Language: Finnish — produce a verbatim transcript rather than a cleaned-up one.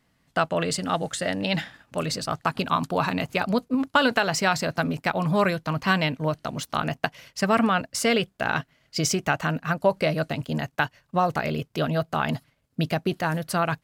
poliisin avukseen, niin poliisi saattaakin ampua hänet. Ja, mutta paljon tällaisia asioita, mitkä on horjuttanut hänen luottamustaan, että se varmaan selittää siis sitä, että hän, hän kokee jotenkin, että valtaeliitti on jotain, mikä pitää nyt saada